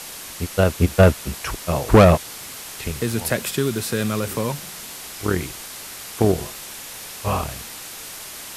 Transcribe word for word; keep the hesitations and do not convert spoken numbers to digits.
eleven, eleven, twelve, twelve, thirteen. Here's a texture with the same L F O. three, four, five.